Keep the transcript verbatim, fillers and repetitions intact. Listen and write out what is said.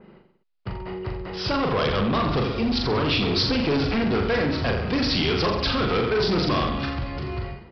Celebrate a month of inspirational speakers and events at this year's October Business Month.